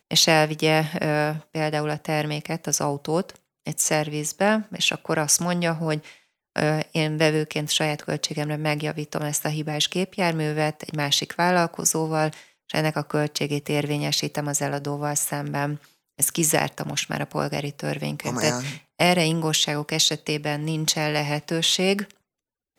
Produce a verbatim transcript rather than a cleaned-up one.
és elvigye ö, például a terméket, az autót egy szervizbe, és akkor azt mondja, hogy ö, én vevőként saját költségemre megjavítom ezt a hibás gépjárművet egy másik vállalkozóval, és ennek a költségét érvényesítem az eladóval szemben. Ez kizárta most már a polgári törvénykönyv. Erre ingosságok esetében nincsen lehetőség,